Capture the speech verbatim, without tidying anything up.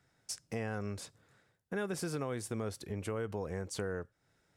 And I know this isn't always the most enjoyable answer,